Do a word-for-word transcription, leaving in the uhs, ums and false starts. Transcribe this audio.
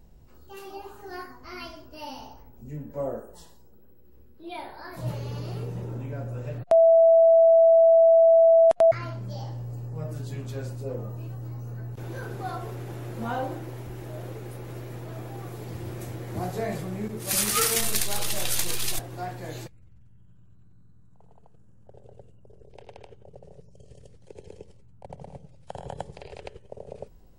You burped. No, I didn't. You got the hip. I did. What did you just do? What? Now, James, when you, when you get in this back there, back there.